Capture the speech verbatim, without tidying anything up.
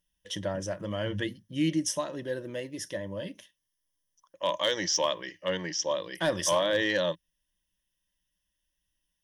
merchandise at the moment, but you did slightly better than me this game week. Oh, only slightly. Only slightly. Only slightly. I um,